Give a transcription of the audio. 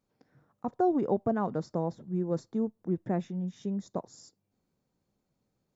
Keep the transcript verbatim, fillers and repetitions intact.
after we opened up the stores we were still replenishing stocks